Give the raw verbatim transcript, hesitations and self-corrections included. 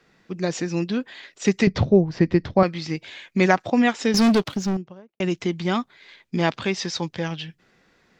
ou de la saison deux, c'était trop, c'était trop abusé. Mais la première saison de Prison Break, elle était bien, mais après, ils se sont perdus.